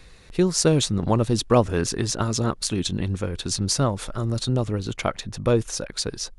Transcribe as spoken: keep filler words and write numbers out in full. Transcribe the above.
Feels certain that one of his brothers is as absolute an invert as himself, and that another is attracted to both sexes.